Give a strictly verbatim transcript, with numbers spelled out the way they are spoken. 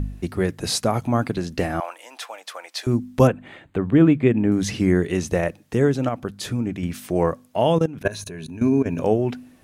Secret. The stock market is down in twenty twenty-two, but the really good news here is that there is an opportunity for all investors, new and old,